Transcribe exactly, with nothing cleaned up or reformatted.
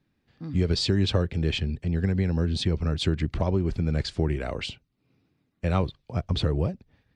Mm-hmm. You have a serious heart condition, and you're going to be in emergency open heart surgery probably within the next forty-eight hours. And I was, I'm sorry, what?